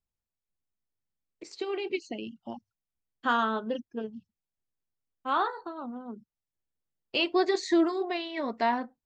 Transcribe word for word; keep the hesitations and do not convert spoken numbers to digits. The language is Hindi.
स्टोरी भी सही है। हाँ बिल्कुल। हाँ हाँ हाँ। एक वो जो शुरू में ही होता है,